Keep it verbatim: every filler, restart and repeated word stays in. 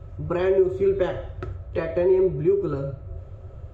brand new seal pack titanium blue color.